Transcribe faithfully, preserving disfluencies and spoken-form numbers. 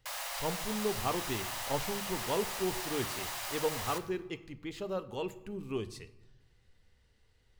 সম্পূর্ণ ভারতে অসংখ্য গল্ফ কোর্স রয়েছে এবং ভারতের একটি পেশাদার গল্ফ ট্যুর রয়েছে।